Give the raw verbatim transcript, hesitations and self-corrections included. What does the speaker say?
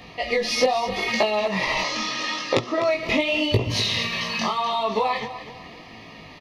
Get yourself uh, acrylic paint, uh, black